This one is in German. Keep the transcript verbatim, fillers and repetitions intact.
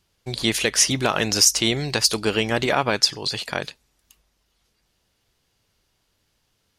Je flexibler ein System, desto geringer die Arbeitslosigkeit.